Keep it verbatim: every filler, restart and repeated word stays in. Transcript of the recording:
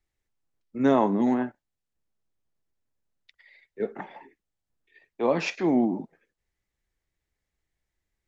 Não, não é. Eu, eu acho que o.